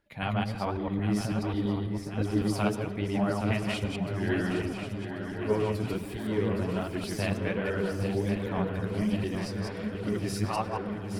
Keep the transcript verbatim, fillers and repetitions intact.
Can I ask how recently has you started to be more attention to go to the field and understand better the technical communities? You discover